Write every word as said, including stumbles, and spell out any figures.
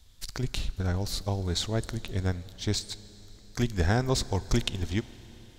click, but I also always right click and then just click the handles or click in the view